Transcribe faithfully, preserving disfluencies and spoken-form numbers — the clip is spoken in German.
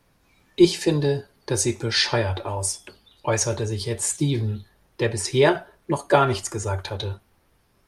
Ich finde, das sieht bescheuert aus, äußerte sich jetzt Steven, der bisher noch gar nichts gesagt hatte.